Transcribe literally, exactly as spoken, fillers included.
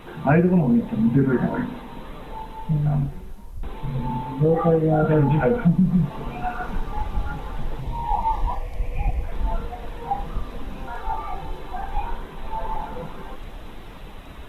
ああいうところもめっちゃ見てるから。業界が大事だから。